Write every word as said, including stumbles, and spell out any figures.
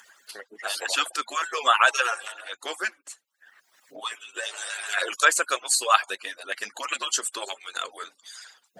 انا شفت كله ما عدا كوفيد والقيصر كان نص واحده كده، لكن كل دول شفتهم من اول.